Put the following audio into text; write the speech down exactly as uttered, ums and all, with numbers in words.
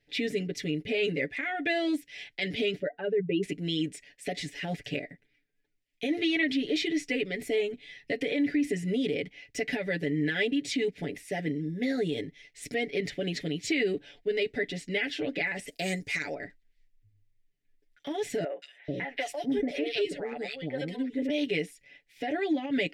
choosing between paying their power bills and paying for other basic needs such as healthcare. N V Energy issued a statement saying that the increase is needed to cover the ninety-two point seven million dollars spent in twenty twenty-two when they purchased natural gas and power. Also, as the Oakland A's are rolling to Vegas, federal lawmakers